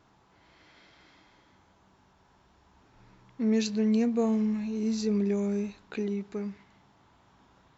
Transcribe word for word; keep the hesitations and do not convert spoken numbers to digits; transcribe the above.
между небом и землей клипы